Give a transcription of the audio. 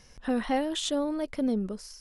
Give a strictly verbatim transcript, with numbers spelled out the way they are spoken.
Her hair shone like a nimbus.